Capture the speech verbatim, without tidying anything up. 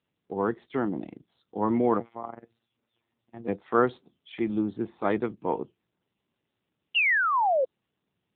or exterminates, or mortifies, and at first she loses sight of both.